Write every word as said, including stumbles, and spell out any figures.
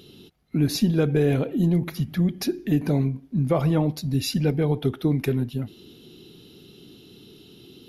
Le syllabaire inuktitut est une variante des syllabaires autochtones canadiens.